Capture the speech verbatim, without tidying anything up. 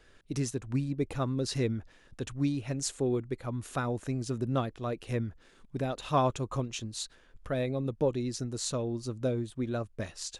It is that we become as him, that we henceforward become foul things of the night like him, without heart or conscience, preying on the bodies and the souls of those we love best.